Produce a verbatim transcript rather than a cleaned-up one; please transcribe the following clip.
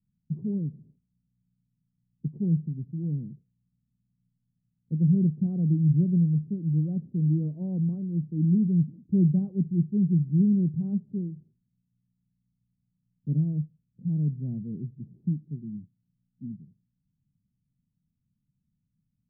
the course, the course of this world. Like a herd of cattle being driven in a certain direction, we are all mindlessly moving toward that which we think is greener pastures. But our cattle driver is deceitfully evil.